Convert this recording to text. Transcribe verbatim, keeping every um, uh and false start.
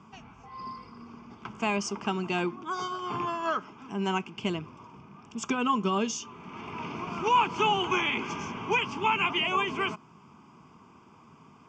Ferris will come and go, and then I can kill him. What's going on, guys? What's all this? Which one of you is responsible?